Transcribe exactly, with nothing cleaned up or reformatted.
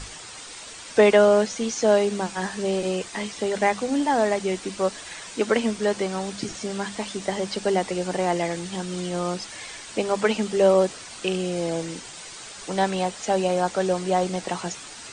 Pero sí soy más de, ay, soy reacumuladora yo, tipo, yo por ejemplo tengo muchísimas cajitas de chocolate que me regalaron mis amigos. Tengo por ejemplo em, una amiga que se había ido a Colombia y me trajo así